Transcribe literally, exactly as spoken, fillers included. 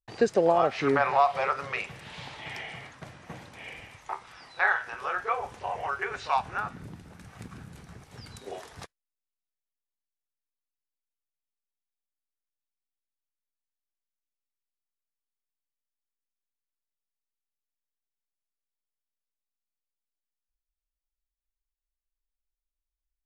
Just a lot of few. Sure been a lot better than me. There, then let her go. All I want to do is soften up.